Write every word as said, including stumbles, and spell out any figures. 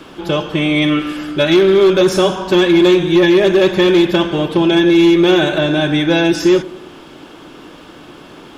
المتقين لئن بسطت إلي يدك لتقتلني ما أنا بباسط